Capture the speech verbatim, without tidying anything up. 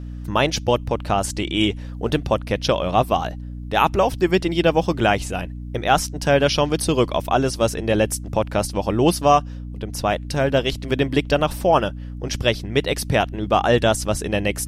meinsportpodcast punkt de und im Podcatcher eurer Wahl. Der Ablauf, der wird in jeder Woche gleich sein. Im ersten Teil, da schauen wir zurück auf alles, was in der letzten Podcast-Woche los war, und im zweiten Teil, da richten wir den Blick dann nach vorne und sprechen mit Experten über all das, was in der nächsten